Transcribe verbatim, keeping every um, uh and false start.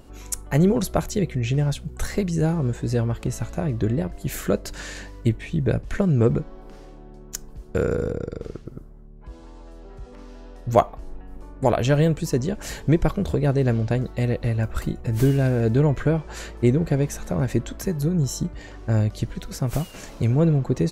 Animals Party avec une génération très bizarre me faisait remarquer Sartare avec de l'herbe qui flotte et puis bah, plein de mobs. Euh... Voilà. Voilà, j'ai rien de plus à dire, mais par contre regardez la montagne, elle, elle a pris de l'ampleur, et donc avec Sartare on a fait toute cette zone ici, euh, qui est plutôt sympa, et moi de mon côté